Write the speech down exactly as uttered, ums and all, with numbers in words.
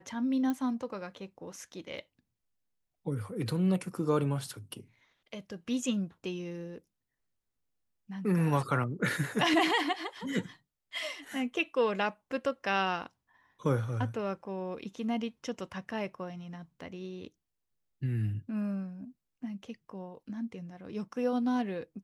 ちゃんみなさんとかが結構好きで、はいはい。え、どんな曲がありましたっけ？えっと、美人っていう、なんうん、か わからん。なんか結構ラップとか、はいはあとはこう、いきなりちょっと高い声になったり、い。うん。うん、なんか結構、なんて言うんだろう、抑揚のある